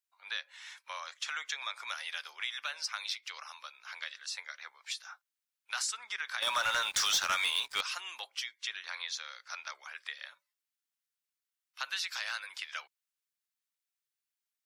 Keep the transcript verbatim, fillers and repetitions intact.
근데 뭐 철학적만큼은 아니라도 우리 일반 상식적으로 한번 한 가지를 생각을 해봅시다. 낯선 길을 가야만 하는 두 사람이 그 한 목적지를 향해서 간다고 할 때 반드시 가야 하는 길이라고